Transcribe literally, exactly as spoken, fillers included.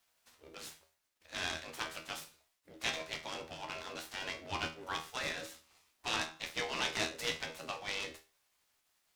with uh, in terms of just getting people on board and understanding what it roughly is. But if you want to get deep into the weeds,